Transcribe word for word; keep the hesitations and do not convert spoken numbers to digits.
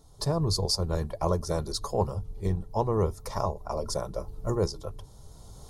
The town was also named Alexander's Corner in honor of Cal Alexander, a resident.